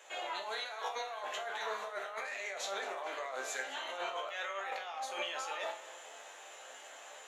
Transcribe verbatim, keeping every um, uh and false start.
মহিলাসকলৰ অৰ্থনৈতিক উন্নয়নৰ কাৰণে এই আঁচনি গ্ৰহণ কৰা হৈছে। এটা আঁচনি আছিলে